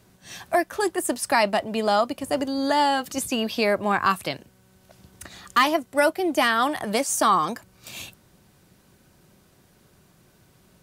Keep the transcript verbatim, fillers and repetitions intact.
Or click the subscribe button below because I would love to see you here more often. I have broken down this song